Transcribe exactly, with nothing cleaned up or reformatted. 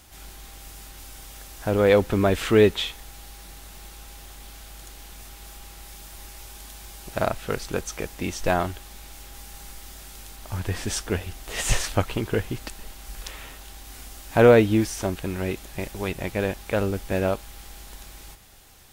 How do I open my fridge? Ah, first let's get these down. Oh, this is great. This is fucking great. How do I use something right? I, wait, I gotta gotta look that up.